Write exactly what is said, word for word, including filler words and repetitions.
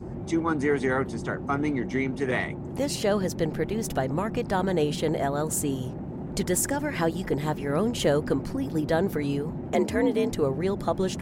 two one zero zero to start funding your dream today. This show has been produced by Market Domination, L L C. To discover how you can have your own show completely done for you and turn it into a real published